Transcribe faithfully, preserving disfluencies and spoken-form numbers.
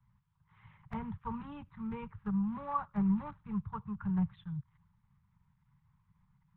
And for me to make the more and most important connection